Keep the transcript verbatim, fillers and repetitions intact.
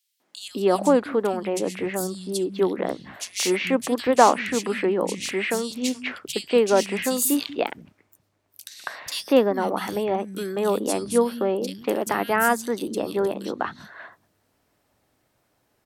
也会出动这个直升机救人，只是不知道是不是有直升机车这个直升机险。这个呢我还没有、嗯、没有研究，所以这个大家自己研究研究吧。